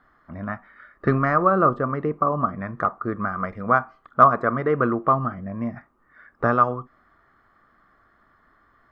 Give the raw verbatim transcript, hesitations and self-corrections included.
เนี่ยนะถึงแม้ว่าเราจะไม่ได้เป้าหมายนั้นกลับคืนมาหมายถึงว่าเราอาจจะไม่ได้บรรลุเป้าหมายนั้นเนี่ยแต่เรา